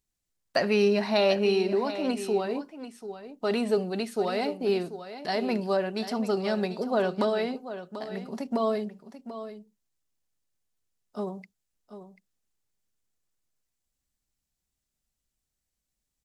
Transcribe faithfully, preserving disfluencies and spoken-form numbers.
Tại vì hè Tại thì vì đúng là thích hè đi thì đúng là suối, thích đi suối, vừa đi rừng vừa đi vừa suối đi ấy rừng vừa đi thì suối ấy đấy mình thì vừa được đi đấy trong mình rừng vừa nhưng được mình đi cũng vừa trong được rừng nhưng bơi mình cũng ấy. vừa được Tại bơi mình cũng ấy. thích Tại bơi. mình cũng thích bơi. Ừ. Ừ.